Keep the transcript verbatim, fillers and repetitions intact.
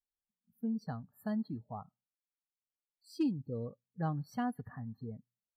分享三句话：信德让瞎子看见，